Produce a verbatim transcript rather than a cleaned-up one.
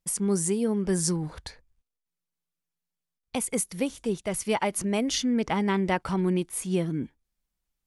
das Museum besucht. Es ist wichtig, dass wir als Menschen miteinander kommunizieren.